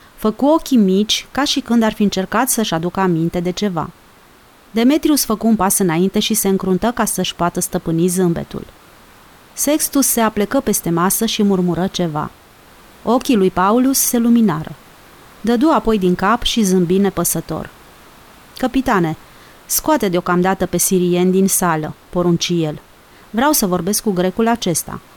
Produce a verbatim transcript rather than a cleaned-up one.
Făcu ochii mici, ca și când ar fi încercat să-și aducă aminte de ceva. Demetrius făcu un pas înainte și se încruntă ca să-și poată stăpâni zâmbetul. Sextus se aplecă peste masă și murmură ceva. Ochii lui Paulus se luminară. Dădu apoi din cap și zâmbi nepăsător. Capitane, scoate deocamdată pe sirieni din sală, porunci el. Vreau să vorbesc cu grecul acesta.